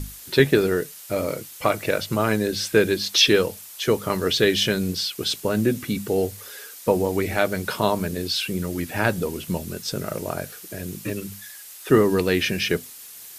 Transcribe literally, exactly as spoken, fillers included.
particular uh, podcast, mine, is that it's chill, chill conversations with splendid people. But what we have in common is, you know, we've had those moments in our life, and, and through a relationship